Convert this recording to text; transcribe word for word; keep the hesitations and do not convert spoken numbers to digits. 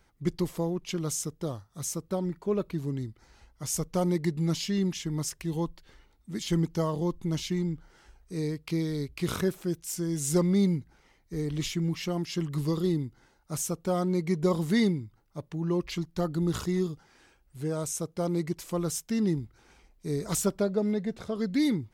בתופעות של הסתה, הסתה מכל הכיוונים, הסתה נגד נשים שמזכירות ושמתארות נשים אה, כ- כחפץ אה, זמין אה, לשימושם של גברים, הסתה נגד ערבים, הפעולות של תג מחיר והסתה נגד פלסטינים, הסתה גם נגד חרדים,